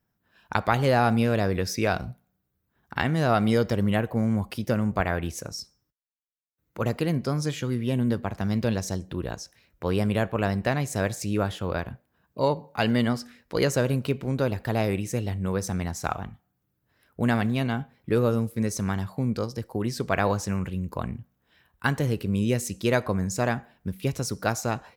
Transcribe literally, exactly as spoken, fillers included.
A Paz le daba miedo la velocidad. A mí me daba miedo terminar como un mosquito en un parabrisas. Por aquel entonces yo vivía en un departamento en las alturas. Podía mirar por la ventana y saber si iba a llover. O, al menos, podía saber en qué punto de la escala de grises las nubes amenazaban. Una mañana, luego de un fin de semana juntos, descubrí su paraguas en un rincón. Antes de que mi día siquiera comenzara, me fui hasta su casa